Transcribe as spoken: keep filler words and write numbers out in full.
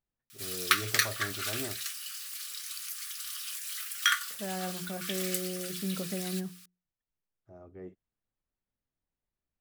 Eh, ¿y esto fue hace muchos años? Será a lo mejor hace cinco o seis años. Ah, ok.